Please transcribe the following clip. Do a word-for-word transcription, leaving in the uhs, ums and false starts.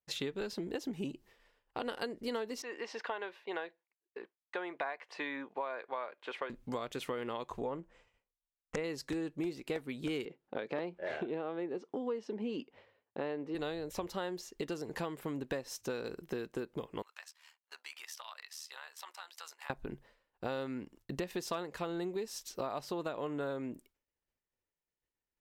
this year, but there's some there's some heat, and and you know this is this is kind of you know going back to why why I just wrote why I just wrote an article on. There's good music every year, okay? Yeah. You know what I mean? There's always some heat, and you know, and sometimes it doesn't come from the best, uh, the the well, not the best, the biggest artists. You know, it sometimes doesn't happen. Um, Deaf is Silent Cunnilinguist. I, I saw that on um,